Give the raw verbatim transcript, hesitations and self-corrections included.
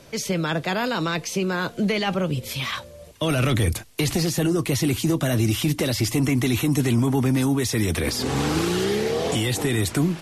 Se marcará la máxima de la provincia. Hola Rocket, este es el saludo que has elegido para dirigirte al asistente inteligente del nuevo B M W Serie tres. ¿Y este eres tú?